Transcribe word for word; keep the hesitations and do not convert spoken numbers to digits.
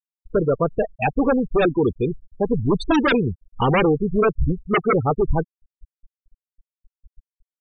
তার ব্যাপারটা এতখানি খেয়াল করেছেন তাকে বুঝতেই পারিনি। আমার অতিথিরা ঠিক লোকের হাতে থাকে।